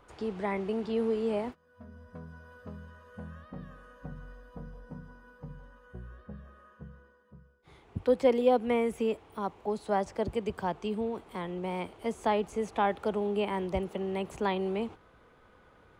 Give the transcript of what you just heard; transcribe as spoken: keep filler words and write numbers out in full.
की ब्रांडिंग की हुई है। तो चलिए अब मैं इसे आपको स्वैच करके दिखाती हूँ एंड मैं इस साइड से स्टार्ट करूँगी एंड देन फिर नेक्स्ट लाइन में